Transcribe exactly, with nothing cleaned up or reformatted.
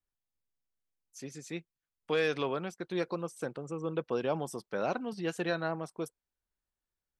Sí, sí, sí. Pues lo bueno es que tú ya conoces entonces dónde podríamos hospedarnos y ya sería nada más cuestión.